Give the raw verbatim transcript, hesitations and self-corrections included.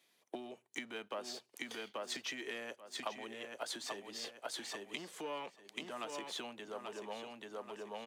Oh, Uber Pass, Uber Pass, si tu es abonné à ce service, à ce service, une fois dans la section des abonnements, des abonnements,